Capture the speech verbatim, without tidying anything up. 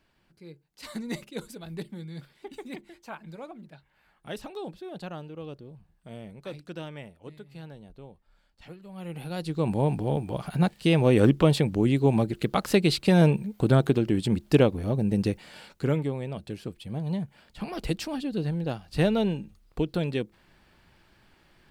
이렇게 잔인하게 깨워서 만들면은 이제 잘 안 돌아갑니다. 아니 상관없어요. 잘 안 돌아가도. 예. 그러니까 그 다음에 어떻게 네. 하느냐도 자율 동아리를 해가지고 뭐 뭐 뭐 한 학기에 뭐 열 번씩 모이고 막 이렇게 빡세게 시키는 고등학교들도 요즘 있더라고요. 근데 이제 그런 경우에는 어쩔 수 없지만 그냥 정말 대충 하셔도 됩니다. 저는 보통 이제